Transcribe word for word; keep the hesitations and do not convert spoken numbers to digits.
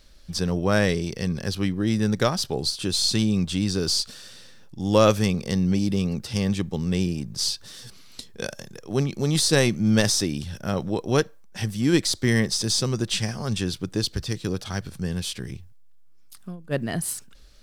in a way. And as we read in the Gospels, just seeing Jesus loving and meeting tangible needs. Uh, when you, when you say messy, uh, what, what have you experienced as some of the challenges with this particular type of ministry? Oh, goodness.